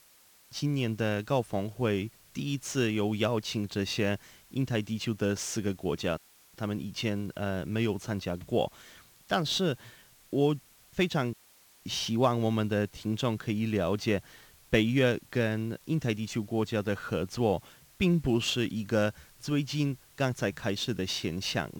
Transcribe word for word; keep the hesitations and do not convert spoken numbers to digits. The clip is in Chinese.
今年的高峰会第一次有邀请这些印太地区的四个国家，他们以前呃没有参加过。但是我非常希望我们的听众可以了解，北约跟印太地区国家的合作并不是一个最近刚才开始的现象。